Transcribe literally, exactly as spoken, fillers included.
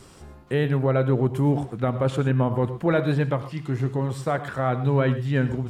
Et nous voilà de retour dans Passionnément Votre pour la deuxième partie que je consacre à No I D, un groupe